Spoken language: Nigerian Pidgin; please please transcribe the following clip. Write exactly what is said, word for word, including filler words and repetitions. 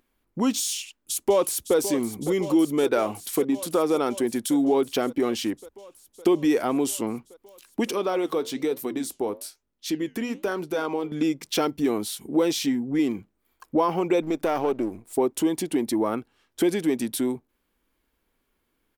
Which sports person win gold medal for the two thousand twenty-two World Championship? Tobi Amusun. Which other record she get for this sport? She be three times Diamond League champions when she win one hundred meter hurdle for twenty twenty-one, twenty twenty-two,